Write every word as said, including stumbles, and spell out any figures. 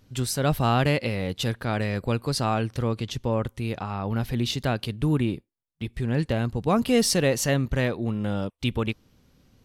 giusta da fare è cercare qualcos'altro che ci porti a una felicità che duri di più nel tempo. Può anche essere sempre un tipo di